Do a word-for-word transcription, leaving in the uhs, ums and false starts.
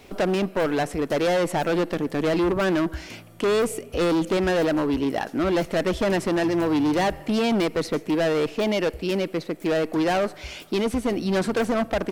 También por la Secretaría de Desarrollo Territorial y Urbano, que es el tema de la movilidad, ¿no? La Estrategia Nacional de Movilidad tiene perspectiva de género, tiene perspectiva de cuidados, y, en ese, y nosotros hemos participado